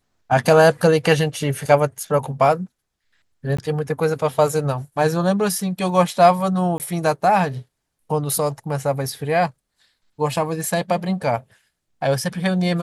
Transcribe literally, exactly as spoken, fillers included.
Aquela época ali que a gente ficava despreocupado, a gente tem muita coisa pra fazer, não. Mas eu lembro assim que eu gostava no fim da tarde, quando o sol começava a esfriar, gostava de sair pra brincar. Aí eu sempre reunia